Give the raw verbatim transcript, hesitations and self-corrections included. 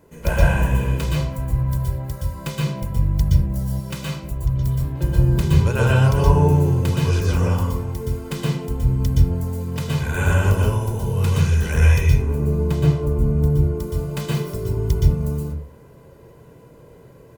But I know what is wrong, and I know what is right.